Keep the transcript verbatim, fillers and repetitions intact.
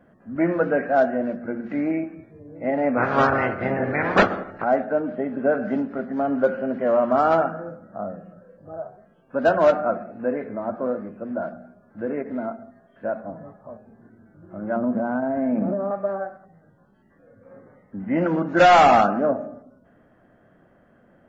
બિંબ દશા જેને પ્રગટી એને ભગવાને જેને બિંબ આયતન સિદ્ધઘર જીન પ્રતિમાન દર્શન કહેવામાં આવે. બધાનો અર્થ આવે, દરેકનો આ તો કદાચ દરેકના જાતો સમજાણું થાય. જીન મુદ્રા જો